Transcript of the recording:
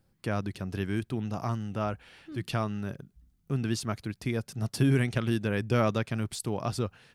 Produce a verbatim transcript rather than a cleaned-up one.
du kan driva ut onda andar, mm. du kan undervisa med auktoritet, naturen kan lyda dig, döda kan uppstå. Alltså